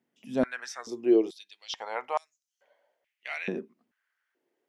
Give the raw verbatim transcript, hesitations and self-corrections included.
düzenlemesi hazırlıyoruz dedi Başkan Erdoğan. Yani